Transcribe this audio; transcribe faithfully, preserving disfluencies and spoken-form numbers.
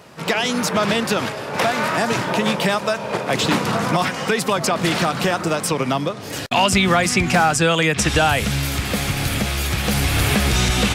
Gains momentum. Bang, can you count that? Actually, my, these blokes up here can't count to that sort of number. Aussie racing cars earlier today.